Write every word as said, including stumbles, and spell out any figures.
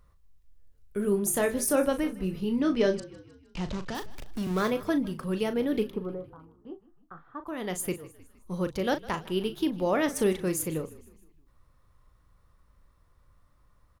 Room ছাৰ্ভিচৰ বাবে বিভিন্ন ব্যঞ্জনৰ সংখ্যা থকা ইমান এখন দীঘলীয়া মেনু দেখিবলৈ পাম বুলি আশা কৰা নাছিলোঁ। হোটেলত তাকেই দেখি বৰ আচৰিত হৈছিলোঁ।